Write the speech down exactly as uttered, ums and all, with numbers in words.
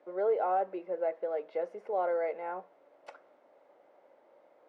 Really odd because I feel like Jesse Slaughter right now.